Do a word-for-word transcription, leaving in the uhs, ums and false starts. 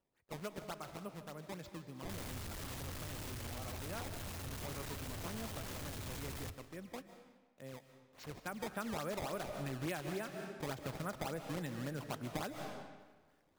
¿Qué es lo que está pasando justamente en este último año? En la gravedad, en los últimos años, prácticamente ese diez diez por ciento, eh, se está empezando a ver ahora en el día a día que las personas cada vez tienen menos capital,